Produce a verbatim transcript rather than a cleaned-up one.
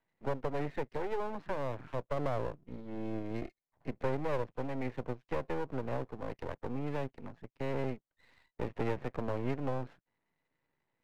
cuando me dice que oye vamos a, a tal lado y, y Trey me responde y me dice pues ya tengo planeado como de que la comida y que no sé qué, y, este ya sé cómo irnos,